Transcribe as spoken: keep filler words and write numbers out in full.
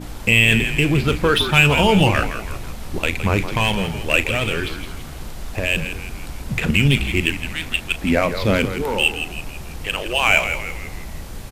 And it was the first time Omar, like Mike Tomlin, like others, had communicated freely with the outside world in a while.